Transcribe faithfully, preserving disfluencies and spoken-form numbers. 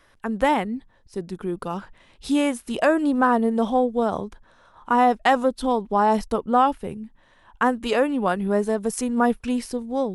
And then, said the Gruagach, he is the only man in the whole world I have ever told why I stopped laughing, and the only one who has ever seen my fleece of wool.